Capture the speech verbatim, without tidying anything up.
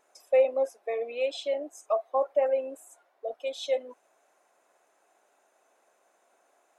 Famous variations of Hotelling's location